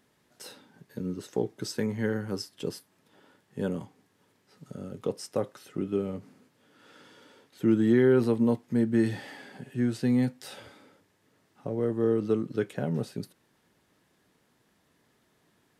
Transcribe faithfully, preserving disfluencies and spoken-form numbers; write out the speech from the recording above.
in this focusing here has just, you know, uh, got stuck through the through the years of not maybe using it. However, the the camera seems to